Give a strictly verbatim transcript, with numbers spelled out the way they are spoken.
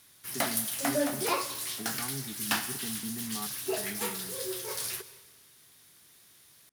Orang gegenüber dem Binnenmarkt eingeräumt.